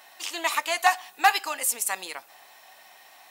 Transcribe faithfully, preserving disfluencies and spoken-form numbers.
مثل ما حكيتها ما بيكون اسمي سميرة.